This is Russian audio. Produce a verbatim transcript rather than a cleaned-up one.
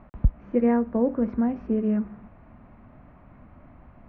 сериал паук восьмая серия